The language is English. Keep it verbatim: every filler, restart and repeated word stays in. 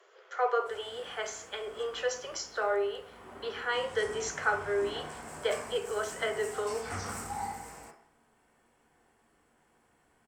probably has an interesting story behind the discovery that it was edible.